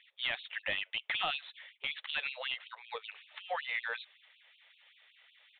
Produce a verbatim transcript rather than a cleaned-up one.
yesterday because he's played in the league for more than four years.